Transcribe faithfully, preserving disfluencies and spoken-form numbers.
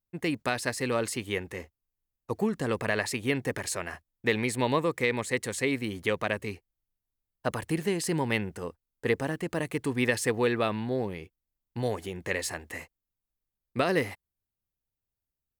y pásaselo al siguiente. Ocúltalo para la siguiente persona, del mismo modo que hemos hecho Sadie y yo para ti. A partir de ese momento, prepárate para que tu vida se vuelva muy, muy interesante. Vale.